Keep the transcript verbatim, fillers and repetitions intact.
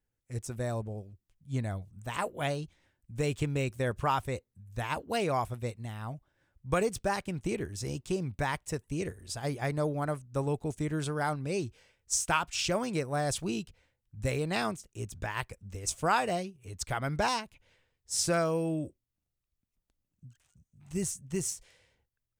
It's available, you know, that way. They can make their profit that way off of it now. But it's back in theaters. It came back to theaters. I, I know one of the local theaters around me stopped showing it last week. They announced it's back this Friday. It's coming back. So this this